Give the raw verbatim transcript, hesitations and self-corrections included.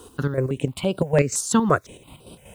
and we can take away so much